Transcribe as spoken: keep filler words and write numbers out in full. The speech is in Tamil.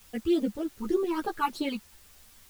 கட்டியது போல் புதுமையாக காட்சியளி